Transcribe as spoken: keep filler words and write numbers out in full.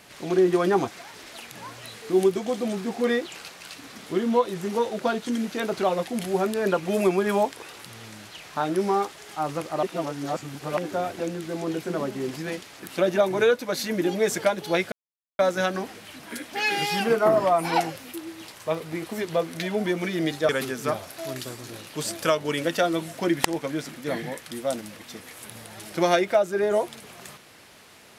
umurenge wa Nyamata ni umudugudu mu byukuri urimo izi ngo uko ari cumi n'icyenda turaza kumva ubuhamya wenda bw'umwe muri bo hanyuma aza arakabazina asuzukara yanyuzemo ndetse n'abagenzi be turagira ngo rero tubashimire mwese kandi tubahe ikaze hano dushimire n'aba bantu bibumbiye muri iyi miryango gerageza gustragoringa cyangwa gukora ibishoboka byose kugira ngo bivane mu bukene tubahaye ikaze rero